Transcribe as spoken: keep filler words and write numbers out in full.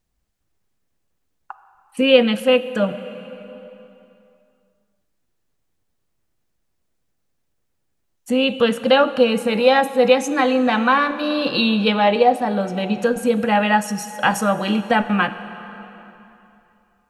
Sí, en efecto. Sí, pues creo que serías, serías una linda mami y llevarías a los bebitos siempre a ver a sus, a su abuelita